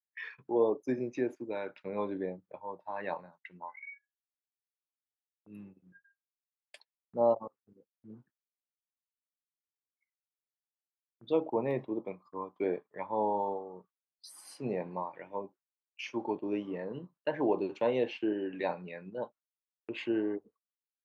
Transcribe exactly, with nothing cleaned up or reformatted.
我最近借宿在朋友这边，然后他养了两只猫。嗯，那嗯，我在国内读的本科，对，然后四年嘛，然后出国读的研，但是我的专业是两年的，